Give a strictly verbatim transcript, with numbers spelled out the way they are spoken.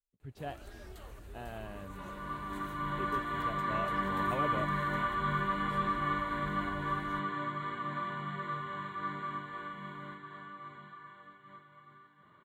protects, um, it does protect artists. However,